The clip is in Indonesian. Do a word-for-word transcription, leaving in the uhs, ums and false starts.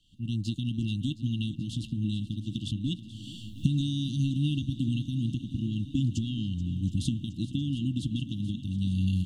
merincikan lebih lanjut mengenai proses pembelian kartu tersebut hingga akhirnya dapat digunakan untuk keperluan pinjol. Gitu. SIM card itu lalu disebar ke anggotanya.